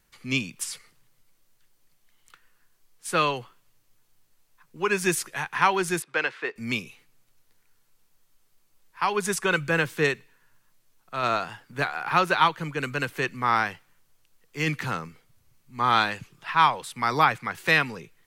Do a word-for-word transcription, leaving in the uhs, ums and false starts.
needs. So, what is this? How does this benefit me? How is this going to benefit? Uh, the, how's the outcome going to benefit my income, my house, my life, my family?